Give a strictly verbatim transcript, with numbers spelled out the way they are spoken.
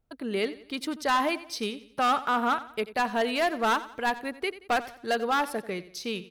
लेल किछु चाहैत छी तँ अहाँ एकटा हरियर वा प्राकृतिक पथ लगबा सकैत छी।